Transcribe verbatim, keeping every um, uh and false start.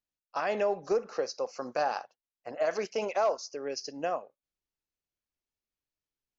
I know good crystal from bad, and everything else there is to know.